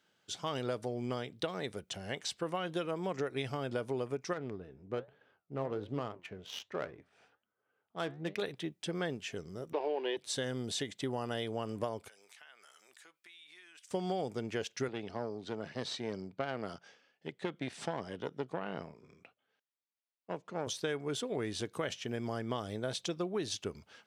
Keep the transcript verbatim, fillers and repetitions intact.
High-level night dive attacks provided a moderately high level of adrenaline, but not as much as strafe. I've neglected to mention that the Hornet's M sixty-one A one Vulcan cannon could be used for more than just drilling holes in a Hessian banner. It could be fired at the ground. Of course, there was always a question in my mind as to the wisdom,